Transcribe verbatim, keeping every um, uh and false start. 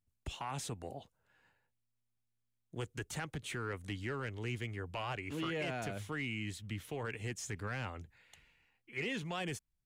possible with the temperature of the urine leaving your body for yeah. it to freeze before it hits the ground. It is minus